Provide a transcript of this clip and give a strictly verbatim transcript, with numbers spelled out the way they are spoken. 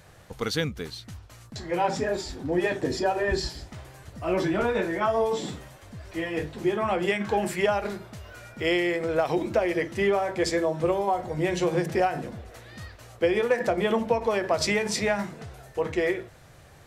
Los presentes. Gracias muy especiales a los señores delegados que tuvieron a bien confiar en la junta directiva que se nombró a comienzos de este año. Pedirles también un poco de paciencia porque